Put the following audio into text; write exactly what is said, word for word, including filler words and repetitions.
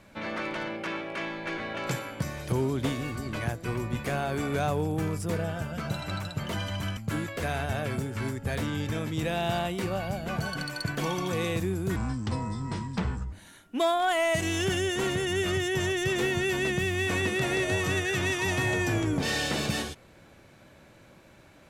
鳥が飛び交う青空、歌う二人の未来は燃える燃える。